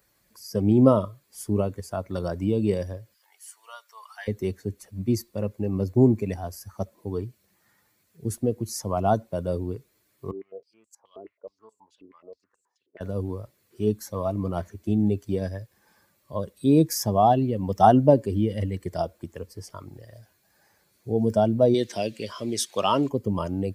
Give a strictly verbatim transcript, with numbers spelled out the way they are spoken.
ज़मीमा सूरा के साथ लगा दिया गया है। सूरा तो आयत एक सौ छब्बीस पर अपने मज़मून के लिहाज से ख़त्म हो गई। उसमें कुछ सवालात पैदा हुए। उनमें एक सवाल कमज़ोर मुसलमानों की तरफ से पैदा हुआ, एक सवाल मुनाफिकीन ने किया है और एक सवाल या मुतालबा कहिए अहले किताब की तरफ से सामने आया। वो मुतालबा ये था कि हम इस कुरान को तो मानने